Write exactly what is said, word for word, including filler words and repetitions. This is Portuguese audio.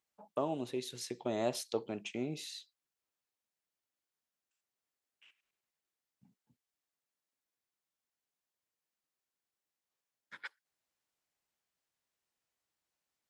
Então, não sei se você conhece Tocantins.